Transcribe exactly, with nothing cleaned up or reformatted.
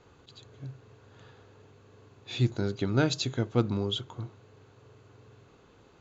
фитнес гимнастика под музыку